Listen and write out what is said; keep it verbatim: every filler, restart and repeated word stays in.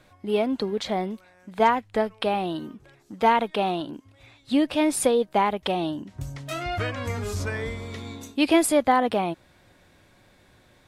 连读成 that again, that again. You can say that again. You can say that again.